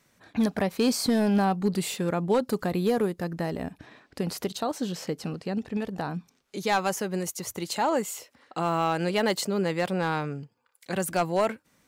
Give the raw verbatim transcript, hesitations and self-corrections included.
на профессию, на будущую работу, карьеру и так далее. Кто-нибудь встречался же с этим? Вот я, например, да. Я в особенности встречалась, но я начну, наверное, разговор